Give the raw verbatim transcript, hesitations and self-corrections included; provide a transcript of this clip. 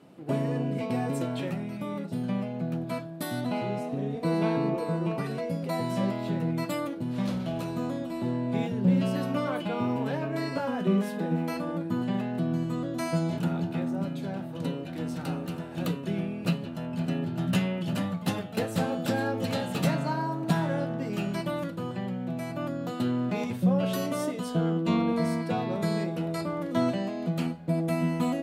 When he gets a change, he's pleased and when he gets a change, he leaves his mark on everybody's face. I guess I'll travel, guess I'll have a be. Guess I'll travel, yes, guess I'll let her be. Before she sees her money stubborn.